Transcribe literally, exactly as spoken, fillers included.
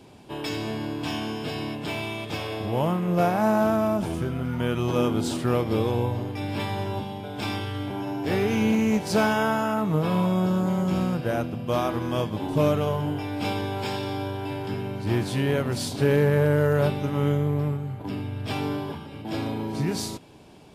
One laugh in the middle of a struggle, eight-timer at the bottom of a puddle. Did you ever stare at the moon? Just